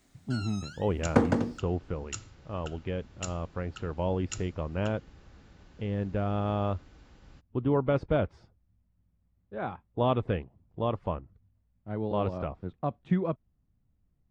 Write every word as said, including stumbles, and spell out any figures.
Mm-hmm. Oh, yeah, he's so Philly. Uh, we'll get uh, Frank Saravalli's take on that. And uh, we'll do our best bets. Yeah. A lot of things. A lot of fun. I will. A lot of uh, stuff. There's up two up.